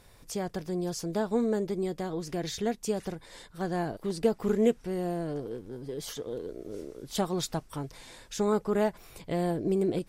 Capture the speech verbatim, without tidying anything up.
Театр дөньясында, гомумән дөньяда үзгәрешләр театрга да күзгә күренеп чагылыш тапкан. Шуңа күрә минем